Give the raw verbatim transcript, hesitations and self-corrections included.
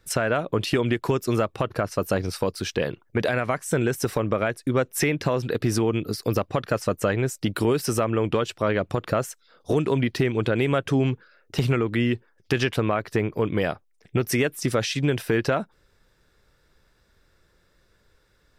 Insider und hier, um dir kurz unser Podcast-Verzeichnis vorzustellen. Mit einer wachsenden Liste von bereits über zehntausend Episoden ist unser Podcast-Verzeichnis die größte Sammlung deutschsprachiger Podcasts rund um die Themen Unternehmertum, Technologie, Digital Marketing und mehr. Nutze jetzt die verschiedenen Filter